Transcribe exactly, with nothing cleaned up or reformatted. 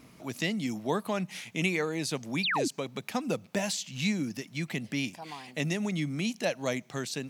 within you. Work on any areas of weakness, but become the best you that you can be. Come on. And then when you meet that right person,